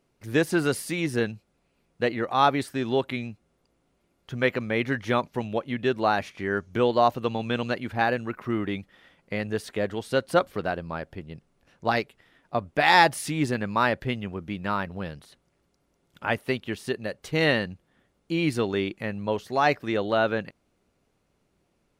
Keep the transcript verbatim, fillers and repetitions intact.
this is a season that you're obviously looking to make a major jump from what you did last year, build off of the momentum that you've had in recruiting, and this schedule sets up for that, in my opinion. Like, a bad season, in my opinion, would be nine wins. I think you're sitting at ten easily, and most likely eleven.